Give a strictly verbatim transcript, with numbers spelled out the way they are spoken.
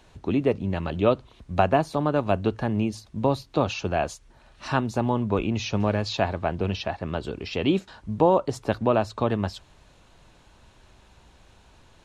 گلی در این عملیات به دست آمده و دو تن نیز بازداشت شده است. همزمان با این شمار از شهروندان شهر مزار شریف با استقبال از کار مسئول